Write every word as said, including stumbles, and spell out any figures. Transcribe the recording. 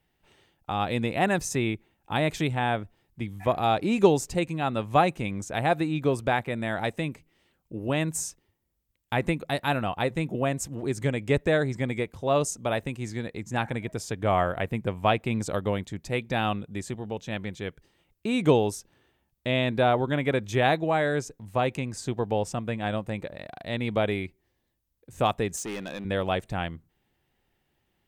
Uh, in the N F C, I actually have the uh, Eagles taking on the Vikings. I have the Eagles back in there. I think Wentz, I think, I, I don't know. I think Wentz is going to get there. He's going to get close, but I think he's going to, it's not going to get the cigar. I think the Vikings are going to take down the Super Bowl championship Eagles, and uh, we're going to get a Jaguars-Vikings Super Bowl, something I don't think anybody thought they'd see in, in their lifetime.